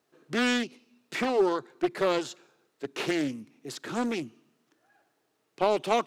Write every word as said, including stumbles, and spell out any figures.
Be pure because the King is coming. Paul talks